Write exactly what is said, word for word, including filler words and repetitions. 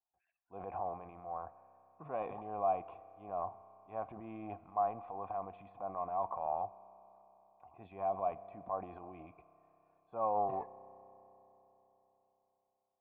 live at home anymore. Right. And you're like, you know, you have to be mindful of how much you spend on alcohol because you have like two parties a week. So